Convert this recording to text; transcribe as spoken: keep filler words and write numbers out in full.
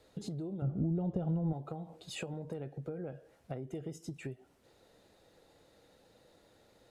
Le petit dôme ou lanternon manquant qui surmontait la coupole a été restitué.